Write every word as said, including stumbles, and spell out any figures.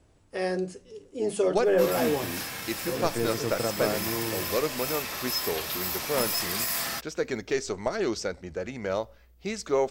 and insert what wherever I want. If your partner starts spending a lot of money on crystal during the quarantine, just like in the case of Mario who sent me that email, his girlfriend